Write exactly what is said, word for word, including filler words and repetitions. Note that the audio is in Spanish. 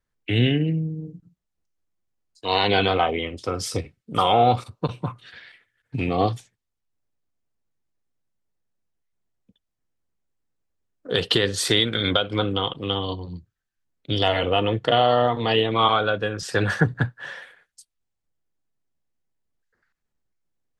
Mm. Ah, no, no la vi, entonces. No, no. Es que sí, Batman no, no. La verdad nunca me ha llamado la atención.